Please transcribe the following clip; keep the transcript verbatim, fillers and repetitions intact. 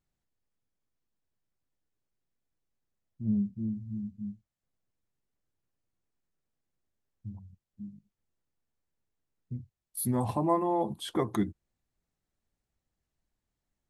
うん、うん、うん、うん。うん。砂浜の近く